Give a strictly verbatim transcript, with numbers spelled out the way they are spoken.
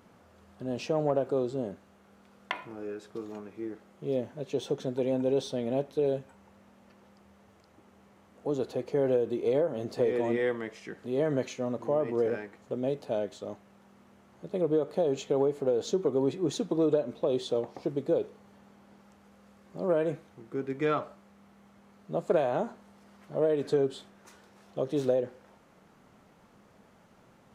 And then show them where that goes in. Oh yeah, this goes on to here. Yeah, that just hooks into the end of this thing, and that uh, what does it take care of the, the air intake? Yeah, on the air mixture. The air mixture on the carburetor, the mate tag. So I think it'll be okay. We just gotta wait for the super glue. We, we super glued that in place, so it should be good. Alrighty, we're good to go. Enough of that, huh? Alrighty, tubes. Talk to you later.